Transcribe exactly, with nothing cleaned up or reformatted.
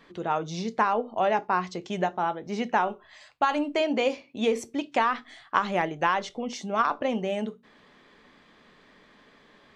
cultural digital, olha a parte aqui da palavra digital, para entender e explicar a realidade, continuar aprendendo